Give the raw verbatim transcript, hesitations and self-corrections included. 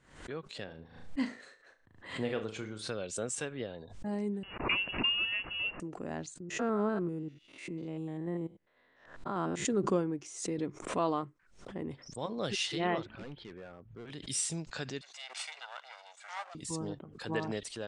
Yok yani. Ne kadar çocuğu seversen sev yani. Aynen. Koyarsın. Şu an böyle düşünüyorum yani. Aa, şunu koymak isterim falan. Hani. Vallahi şey yani. Var kanki ya. Böyle isim kaderi diye bir şey de var ya. İsmi kaderini etkiler